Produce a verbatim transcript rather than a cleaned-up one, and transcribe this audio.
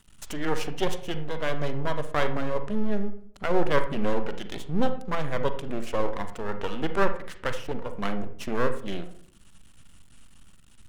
to your suggestion that I may modify my opinion, I would have you know that it is not my habit to do so after a deliberate expression of my mature views.